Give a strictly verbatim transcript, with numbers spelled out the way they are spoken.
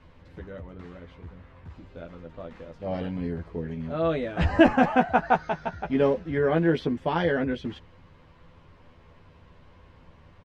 Figure out whether we're actually going to keep that on the podcast. Oh, I didn't know you were recording it. Oh, yeah. You know, you're under some fire, under some